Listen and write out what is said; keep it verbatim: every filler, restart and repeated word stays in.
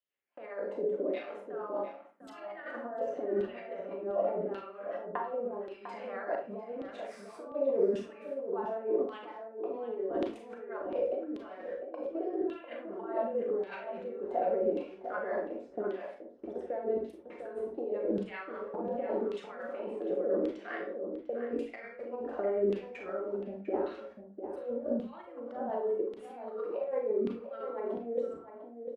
hair tutorial. So starting out first in if you know about everybody hair, it's just so usually flattering like any like really it's like if you didn't know what gravity do to everything on Earth, it's gonna experiment you know down down to our faces over time. And everything kind of drove down. So all it does is you look at you look like you're